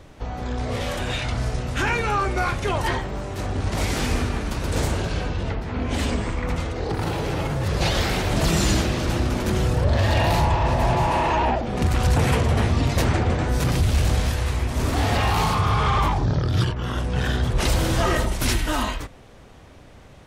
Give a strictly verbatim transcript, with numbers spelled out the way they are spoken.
Hang on, Malcolm!